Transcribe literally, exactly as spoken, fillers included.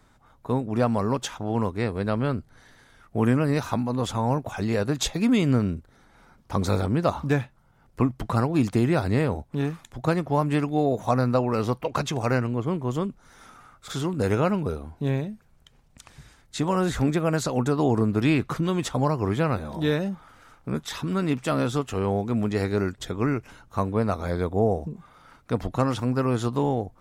그건 우리야말로 차분하게, 왜냐하면 우리는 이 한반도 상황을 관리해야 될 책임이 있는 당사자입니다. 네. 북한하고 일 대일이 아니에요. 예. 북한이 고함 지르고 화낸다고 해서 똑같이 화내는 것은 그것은 스스로 내려가는 거예요. 예. 집안에서 형제간에 싸울 때도 어른들이 큰 놈이 참으라 그러잖아요. 예. 참는 입장에서 조용하게 문제 해결책을 강구해 나가야 되고, 그러니까 북한을 상대로 해서도